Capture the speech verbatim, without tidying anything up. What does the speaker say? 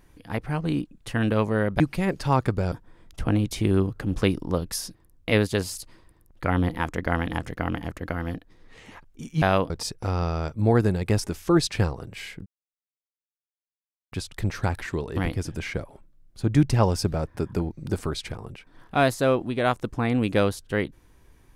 I probably turned over about... You can't talk about... twenty-two complete looks. It was just garment after garment after garment after garment. You, so, but uh, more than, I guess, the first challenge, just contractually right. because of the show. So do tell us about the, the, the first challenge. Uh, so we get off the plane, we go straight